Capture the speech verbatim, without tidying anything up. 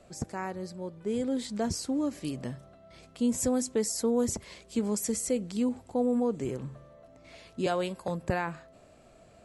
buscarem os modelos da sua vida. Quem são as pessoas que você seguiu como modelo? E ao encontrar